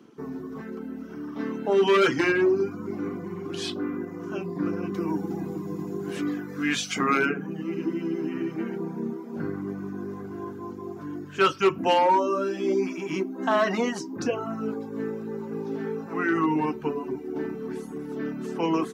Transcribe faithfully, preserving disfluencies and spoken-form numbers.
Over hills and meadows we stray, just a boy and his dad. We were both full of